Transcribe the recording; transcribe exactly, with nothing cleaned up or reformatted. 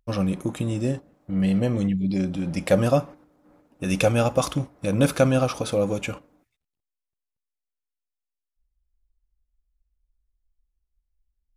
Moi, j'en ai aucune idée, mais même au niveau de, de- des caméras, il y a des caméras partout. Il y a neuf caméras, je crois, sur la voiture.